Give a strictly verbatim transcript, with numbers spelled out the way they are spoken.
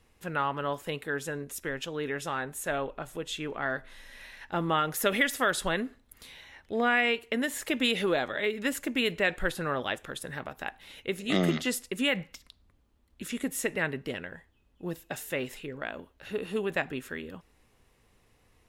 phenomenal thinkers and spiritual leaders on, so of which you are among. So here's the first one. Like, and this could be whoever. This could be a dead person or a live person. How about that? If you mm. could just, if you had, if you could sit down to dinner with a faith hero, who, who would that be for you?